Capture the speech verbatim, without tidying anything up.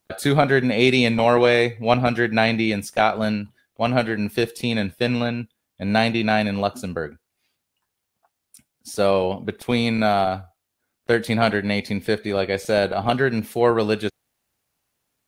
two hundred eighty in Norway, one hundred ninety in Scotland, one hundred fifteen in Finland, and ninety-nine in Luxembourg. So between uh, thirteen hundred and eighteen fifty, like I said, one hundred four religious